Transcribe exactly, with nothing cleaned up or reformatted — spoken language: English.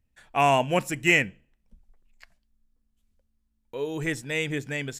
Um, once again, oh, his name, his name is